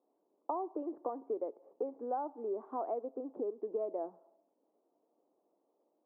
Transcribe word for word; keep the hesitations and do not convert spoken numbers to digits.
All things considered, it's lovely how everything came together.